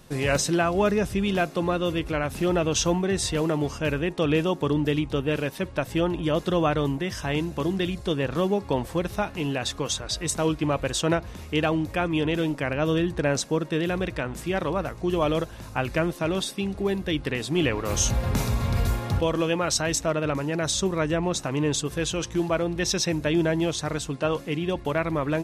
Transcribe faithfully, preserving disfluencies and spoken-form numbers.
La Guardia Civil ha tomado declaración a dos hombres y a una mujer de Toledo por un delito de receptación y a otro varón de Jaén por un delito de robo con fuerza en las cosas. Esta última persona era un camionero encargado del transporte de la mercancía robada, cuyo valor alcanza los cincuenta y tres mil euros. Por lo demás, a esta hora de la mañana subrayamos también en sucesos que un varón de sesenta y un años ha resultado herido por arma blanca